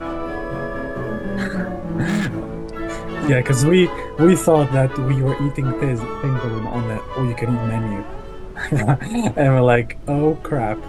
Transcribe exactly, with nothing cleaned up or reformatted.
Yeah, because we we thought that we were eating things things on the all-you-can-eat menu. And we're like, "Oh, crap."